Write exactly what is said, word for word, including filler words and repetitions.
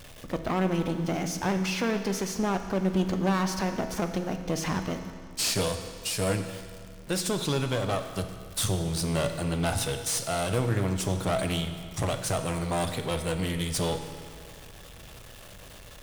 look at automating this. I'm sure this is not going to be the last time that something like this happened. Sure, sure. And let's talk a little bit about the tools and the, and the methods. Uh, I don't really want to talk about any products out there on the market, whether they're Moodys or